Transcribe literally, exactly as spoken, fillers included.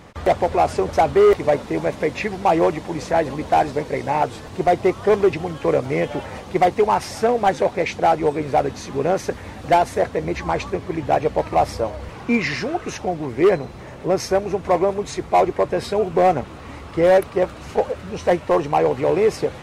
A população saber que vai ter um efetivo maior de policiais militares bem treinados, que vai ter câmera de monitoramento, que vai ter uma ação mais orquestrada e organizada de segurança, dá certamente mais tranquilidade à população. E juntos com o governo, lançamos um programa municipal de proteção urbana, que é, que é nos territórios de maior violência,